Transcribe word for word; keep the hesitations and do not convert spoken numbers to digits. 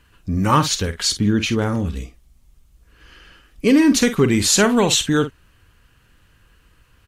Gnostic spirituality. In antiquity, several spirit